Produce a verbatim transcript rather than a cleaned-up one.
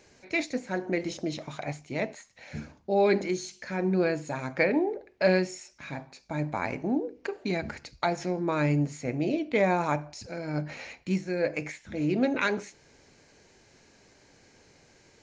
Deshalb melde ich mich auch erst jetzt. Und ich kann nur sagen, es hat bei beiden gewirkt. Also mein Semi, der hat äh, diese extremen Angst